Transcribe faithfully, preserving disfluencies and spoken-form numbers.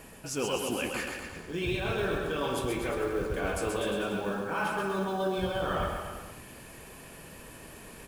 Godzilla flick. The other films we covered with Godzilla and them were not from the Millennium era.